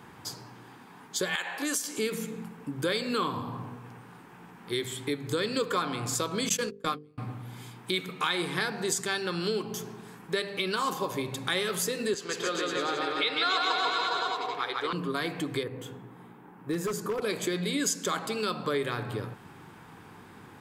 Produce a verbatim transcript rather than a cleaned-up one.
So at least if Daino, if, if Daino coming, submission coming, if I have this kind of mood, then enough of it. I have seen this material environment. Enough of it. I don't like to get. This is called actually starting up Vairagya.